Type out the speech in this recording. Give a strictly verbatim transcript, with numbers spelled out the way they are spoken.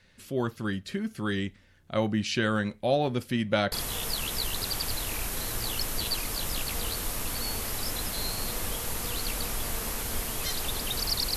four three two three. I will be sharing all of the feedback.